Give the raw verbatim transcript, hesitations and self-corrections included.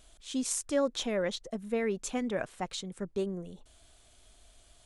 She still cherished a very tender affection for Bingley.